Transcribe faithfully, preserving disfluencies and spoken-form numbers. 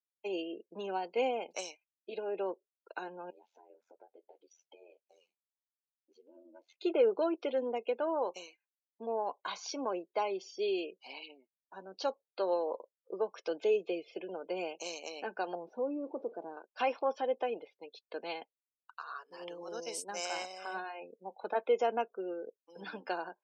い庭で、ええ。いろいろ、あの、野菜を育てたりして、ええ。自分が好きで動いてるんだけど、ええ。もう足も痛いし、ええ。あの、ちょっと動くとゼイゼイするので、ええええ。なんかもうそういうことから解放されたいんですね、きっとね。ああ、なるほどですね。なんか、はい。もう戸建てじゃなく、うん。なんか